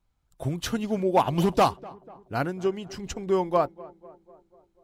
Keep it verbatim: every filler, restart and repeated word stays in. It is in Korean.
공천이고 뭐고 안 무섭다! 라는 점이 충청도연과